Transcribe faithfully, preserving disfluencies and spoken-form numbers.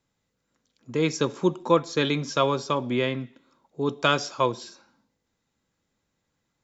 there is a food court selling Soursop behind Otha's house.